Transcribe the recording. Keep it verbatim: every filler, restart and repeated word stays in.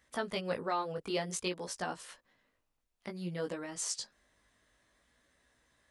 Something went wrong with the unstable stuff, and you know the rest.